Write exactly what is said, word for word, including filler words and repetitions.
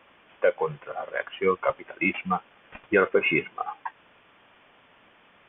lluita contra la reacció, el capitalisme i el feixisme.